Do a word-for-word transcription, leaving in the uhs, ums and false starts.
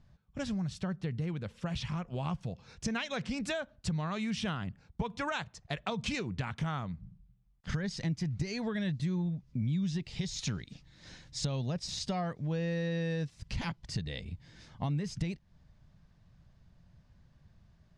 Who doesn't want to start their day with a fresh, hot waffle? Tonight, La Quinta, tomorrow you shine. Book direct at L Q dot com. Chris, and today we're going to do music history. So let's start with Cap today. On this date,